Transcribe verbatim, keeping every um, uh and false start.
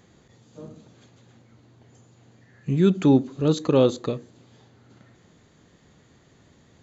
ютуб раскраска